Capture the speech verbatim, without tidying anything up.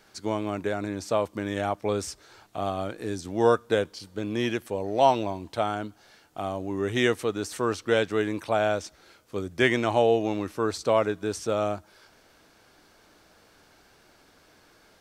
What's going on down here in South Minneapolis uh, is work that's been needed for a long, long time. Uh, we were here for this first graduating class for the Digging the Hole when we first started this uh,